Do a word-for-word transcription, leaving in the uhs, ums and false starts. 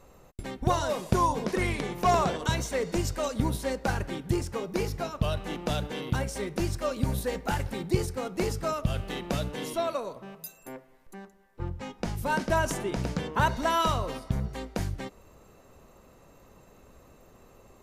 One, two, three, four. I say disco, you say party. Disco, disco. Party, party. I say disco, you say party. Disco, disco. Party, party. Solo. Fantastic. Applause.